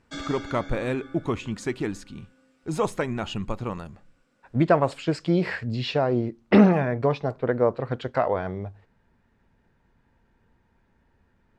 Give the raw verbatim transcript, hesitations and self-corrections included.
kropka p l ukośnik Sekielski. Zostań naszym patronem. Witam Was wszystkich. Dzisiaj gość, na którego trochę czekałem.